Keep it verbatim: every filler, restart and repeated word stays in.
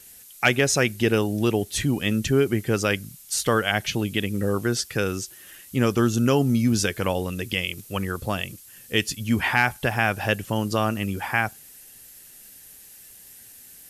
I guess I get a little too into it because I start actually getting nervous because, you know, there's no music at all in the game when you're playing. It's you have to have headphones on and you have